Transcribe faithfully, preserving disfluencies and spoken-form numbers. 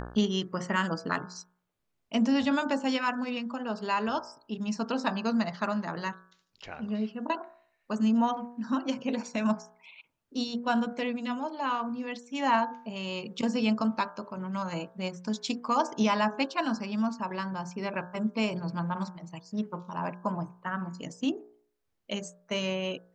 y pues eran los Lalos. Entonces yo me empecé a llevar muy bien con los Lalos y mis otros amigos me dejaron de hablar. Y yo dije, bueno, pues ni modo, ¿no? Ya que le hacemos. Y cuando terminamos la universidad, eh, yo seguí en contacto con uno de, de estos chicos y a la fecha nos seguimos hablando, así de repente nos mandamos mensajitos para ver cómo estamos y así. Este,